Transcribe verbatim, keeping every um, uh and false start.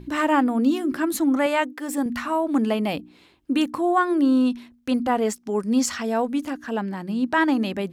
भारा न'नि ओंखाम संग्राया गोजोनथाव मोनलायनाय, बेखौ आंनि पिन्टारेस्ट ब'र्डनि सायाव बिथा खालामनानै बानायनाय बायदि!